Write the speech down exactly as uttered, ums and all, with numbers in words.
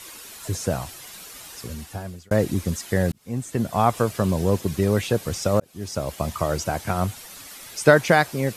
to sell. So when the time is right, you can secure an instant offer from a local dealership or sell it yourself on cars dot com. Start tracking your